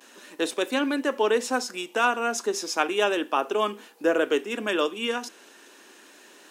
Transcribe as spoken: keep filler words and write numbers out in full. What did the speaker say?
especialmente por esas guitarras que se salía del patrón de repetir melodías